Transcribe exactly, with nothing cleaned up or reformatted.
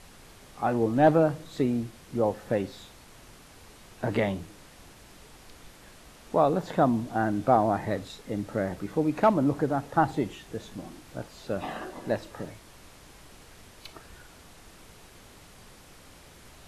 I will never see your face again. Well, let's come and bow our heads in prayer before we come and look at that passage this morning. Let's uh, let's pray.